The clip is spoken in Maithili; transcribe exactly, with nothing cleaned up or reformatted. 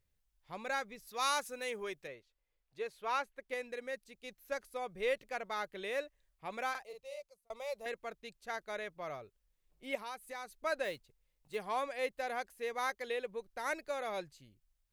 हमरा विश्वास नहि होइत अछि जे स्वास्थ्य केन्द्रमे चिकित्सकसँ भेँट करबाक लेल हमरा एतेक समय धरि प्रतीक्षा करय पड़ल! ई हास्यास्पद अछि जे हम एहि तरहक सेवाक लेल भुगतान कऽ रहल छी।